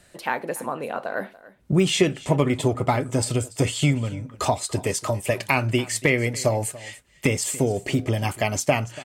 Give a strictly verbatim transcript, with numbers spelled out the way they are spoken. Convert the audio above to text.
antagonism on the other. We should probably talk about the sort of the human cost of this conflict and the experience of this for people in Afghanistan.